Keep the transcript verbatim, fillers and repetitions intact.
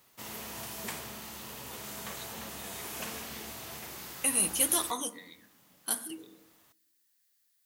Evet ya da ama